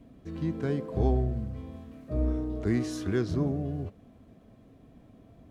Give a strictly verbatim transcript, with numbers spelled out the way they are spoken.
Тайком ты слезу